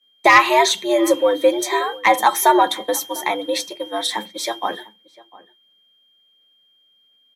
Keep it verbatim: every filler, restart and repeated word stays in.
Daher spielen sowohl Winter- als auch Sommertourismus eine wichtige wirtschaftliche Rolle.